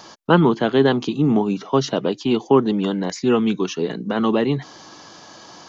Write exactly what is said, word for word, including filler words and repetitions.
من معتقدم که این محیط‌ها شبکه خرد میان نسلی را می‌گشایند، بنابراین